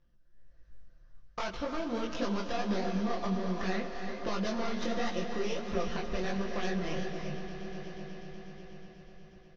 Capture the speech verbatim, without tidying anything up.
অথবা মোৰ ক্ষমতা দম্ভ অহংকাৰ পদমৰ্যাদা একোৱে প্ৰভাৱ পেলাব পৰা নাই।